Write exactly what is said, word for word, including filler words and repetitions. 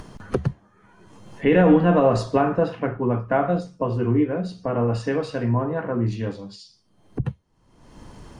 Era una de les plantes recol·lectades pels druides per a les seves cerimònies religioses.